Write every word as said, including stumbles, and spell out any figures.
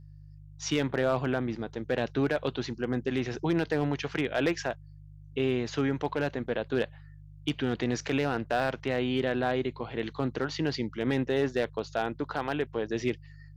siempre bajo la misma temperatura, o tú simplemente le dices, uy, no tengo mucho frío, Alexa, eh, sube un poco la temperatura, y tú no tienes que levantarte a ir al aire y coger el control, sino simplemente desde acostada en tu cama le puedes decir,